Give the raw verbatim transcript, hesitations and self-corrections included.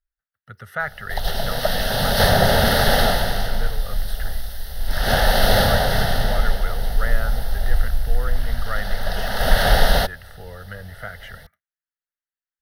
But the factory was nowhere in the middle of the street. The water wheels ran the different boring and grinding machines needed for manufacturing.